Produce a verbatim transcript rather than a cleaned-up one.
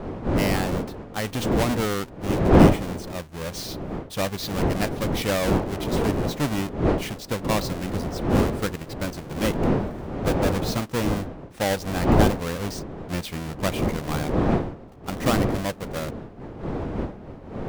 and I just wonder the implications of this. So obviously, like a Netflix show, which is free to distribute, should still cost something because it's really friggin' expensive to make. But then if something falls in that category, at least answering your question, Jeremiah, I'm trying to come up with a